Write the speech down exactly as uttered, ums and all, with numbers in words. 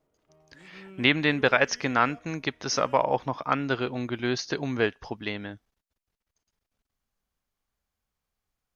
Neben den bereits genannten gibt es aber auch noch andere ungelöste Umweltprobleme.